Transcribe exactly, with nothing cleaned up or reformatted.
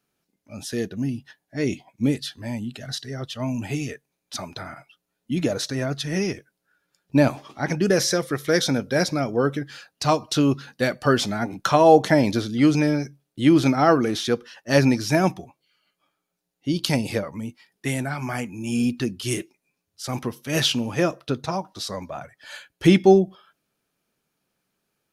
and said to me, hey, Mitch, man, you got to stay out your own head sometimes. You got to stay out your head. Now, I can do that self-reflection. If that's not working, talk to that person. I can call Kane, just using it, using our relationship as an example. He can't help me. Then I might need to get some professional help to talk to somebody. People